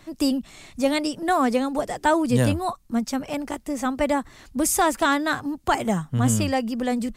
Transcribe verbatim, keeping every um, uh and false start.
penting. Jangan ignore, jangan buat tak tahu je. Yeah. Tengok macam Anne kata sampai dah besar sekarang, anak empat dah, masih hmm. lagi berlanjutan.